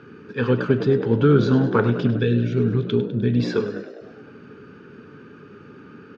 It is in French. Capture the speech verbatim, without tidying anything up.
est recruté pour deux ans par l'équipe belge Lotto Belisol.